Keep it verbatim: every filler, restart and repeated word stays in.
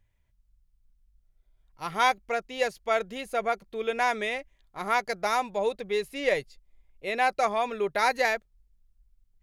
अहाँक प्रतिस्पर्धी सभक तुलनामे अहाँक दाम बहुत बेसी अछि। एना तँ हम लुटा जायब।